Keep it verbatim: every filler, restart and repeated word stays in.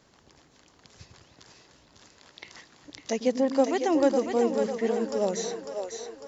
Так я только в этом году пойду в первый класс.